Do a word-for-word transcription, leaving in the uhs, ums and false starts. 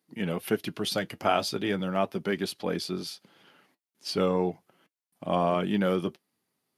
you know, fifty percent capacity, and they're not the biggest places. So, uh, you know, the